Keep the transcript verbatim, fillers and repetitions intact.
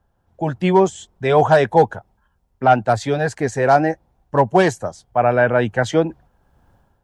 cultivos de hoja de coca, plantaciones que serán propuestas para la erradicación